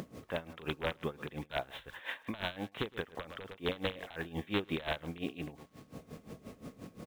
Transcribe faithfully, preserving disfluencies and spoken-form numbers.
tanto riguardo al Green Pass, ma anche per quanto attiene all'invio di armi in